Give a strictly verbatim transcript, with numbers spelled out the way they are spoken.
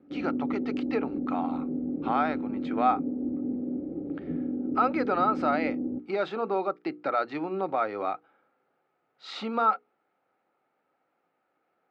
雪が溶けてきてるんか。はい、こんにちは。アンケートのアンサー A、 癒しの動画って言ったら自分の場合は島